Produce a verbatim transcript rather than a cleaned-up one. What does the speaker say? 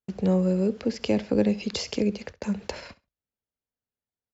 новые выпуски орфографических диктантов